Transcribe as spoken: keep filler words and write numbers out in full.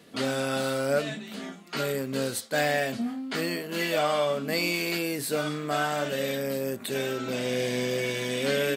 人they understand you need somebody to live.